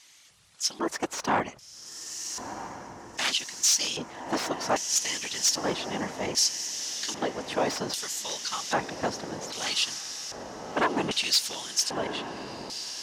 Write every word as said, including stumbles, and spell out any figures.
So let's get started. As you can see, this looks like the standard installation interface, complete with choices for full, compact, and custom installation. But I'm going to choose full installation.